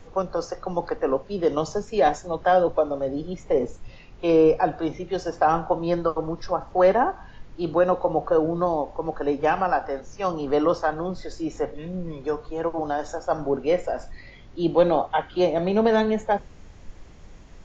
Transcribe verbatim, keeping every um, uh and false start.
entonces como que te lo pide. No sé si has notado cuando me dijiste que al principio se estaban comiendo mucho afuera y bueno, como que uno como que le llama la atención y ve los anuncios y dice, mmm, yo quiero una de esas hamburguesas. Y bueno, aquí a mí no me dan estas